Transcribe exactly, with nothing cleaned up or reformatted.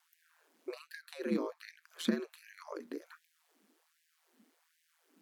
minkä kirjoitin, sen kirjoitin.